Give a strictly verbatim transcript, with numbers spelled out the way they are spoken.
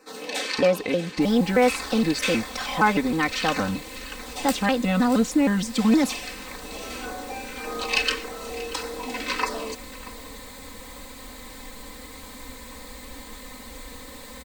is a dangerous industry targeting our children. That's right, dear my listeners, join us.